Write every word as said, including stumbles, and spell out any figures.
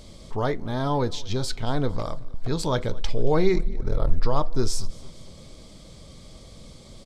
Right now, it's just kind of a, feels like a toy that I've dropped this